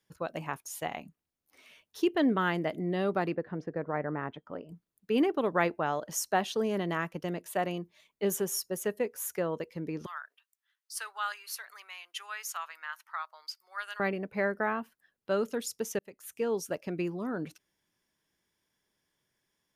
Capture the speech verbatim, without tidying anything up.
with what they have to say. Keep in mind that nobody becomes a good writer magically. Being able to write well, especially in an academic setting, is a specific skill that can be learned. So while you certainly may enjoy solving math problems more than writing a paragraph, both are specific skills that can be learned